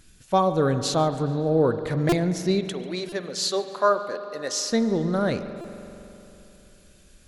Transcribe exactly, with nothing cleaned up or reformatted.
Father and sovereign Lord commands thee to weave him a silk carpet in a single night.